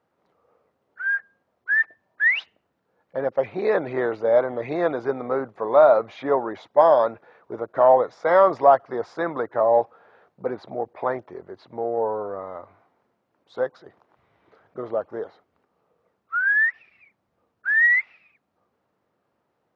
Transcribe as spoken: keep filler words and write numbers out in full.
And if a hen hears that, and the hen is in the mood for love, she'll respond with a call that sounds like the assembly call, but it's more plaintive. It's more uh, sexy. It goes like this.